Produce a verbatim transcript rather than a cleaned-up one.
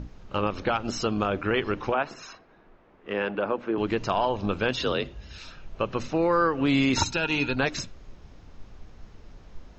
Um, I've gotten some uh, great requests, and uh, hopefully we'll get to all of them eventually. But before we study the next